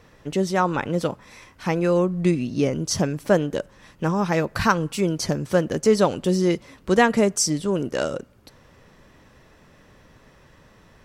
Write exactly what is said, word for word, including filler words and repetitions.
就是要买那种含有铝盐成分的，然后还有抗菌成分的，这种就是不但可以止住你的